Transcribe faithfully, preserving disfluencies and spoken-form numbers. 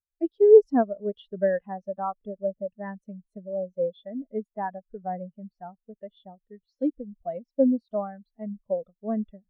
A curious habit which the bird has adopted with advancing civilization is that of providing himself with a sheltered sleeping place from the storms and cold of winter.